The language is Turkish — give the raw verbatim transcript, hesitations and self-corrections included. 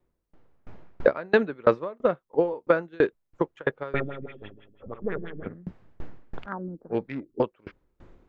Ya, annem de biraz var da o bence çok çay kahve Anladım. O bir oturuşta.